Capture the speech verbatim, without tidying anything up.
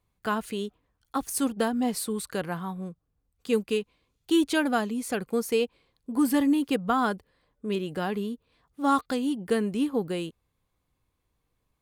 کافی افسردہ محسوس کر رہا ہوں کیونکہ کیچڑ والی سڑکوں سے گزرنے کے بعد میری گاڑی واقعی گندی ہو گئی۔